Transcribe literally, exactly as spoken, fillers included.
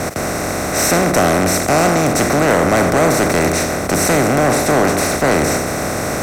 Sometimes I need to clear my browser gauge to save more storage space.